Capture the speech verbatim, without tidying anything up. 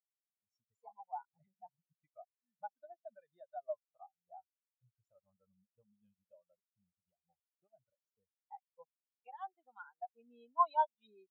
Sì, che siamo qua. Siamo tutti qua. Ma se dovessi andare via dall'Australia, e questa è la domanda da un milione di dollari che non chiediamo, dove andreste? Ecco, grande domanda. Quindi noi oggi